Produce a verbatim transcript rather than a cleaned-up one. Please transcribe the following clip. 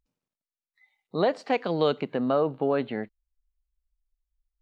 Let's take a look at the Moog Voyager.